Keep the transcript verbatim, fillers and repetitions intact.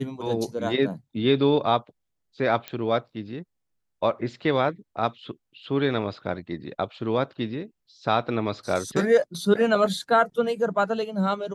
में मुझे अच्छी तो तरह ये आता है। ये दो आप से आप शुरुआत कीजिए, और इसके बाद आप सू- सूर्य नमस्कार कीजिए। आप शुरुआत कीजिए सात नमस्कार से। सूर्य सूर्य नमस्कार तो नहीं कर पाता, लेकिन हाँ मेरे